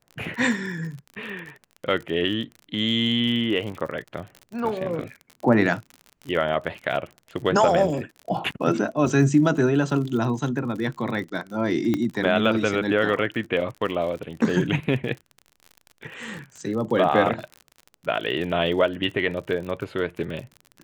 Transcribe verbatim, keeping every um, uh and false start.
Ok, y es incorrecto. No. ¿Cuál era? Iban a pescar, supuestamente. No. O sea, o sea, encima te doy las, las dos alternativas correctas, ¿no? Y, y te Me das la alternativa correcta y te vas por la otra, increíble. Se iba por Va, el perro. Dale, no, igual viste que no te, no te subestimé.